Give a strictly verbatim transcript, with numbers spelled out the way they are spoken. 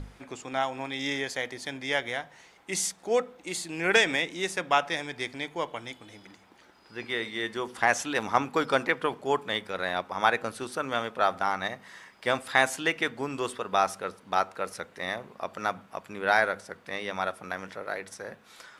को सुना, उन्होंने ये ये साइटेशन दिया गया। इस कोर्ट इस निर्णय में ये सब बातें हमें देखने को और पढ़ने को नहीं मिली। देखिए, ये जो फैसले, हम कोई कंटेम्प्ट ऑफ कोर्ट नहीं कर रहे हैं। अब हमारे कॉन्स्टिट्यूशन में हमें प्रावधान है कि हम फैसले के गुण दोष पर बात कर बात कर सकते हैं, अपना अपनी राय रख सकते हैं, ये हमारा फंडामेंटल राइट्स है।